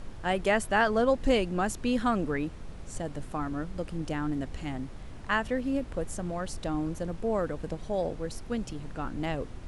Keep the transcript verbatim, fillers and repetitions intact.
"I guess that little pig must be hungry," said the farmer, looking down in the pen, after he had put some more stones and a board over the hole where Squinty had gotten out.